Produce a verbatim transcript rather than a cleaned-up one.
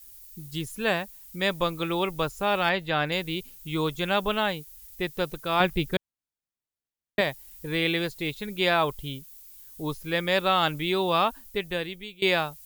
जिसलै में बैंगलोर बस्सा राहें जाने दी योजना बनाई ते तत्काल टिकट लेइयै रेलवे स्टेशन गेआ उठी, उसलै में र्‌हान बी होआ ते डरी बी गेआ।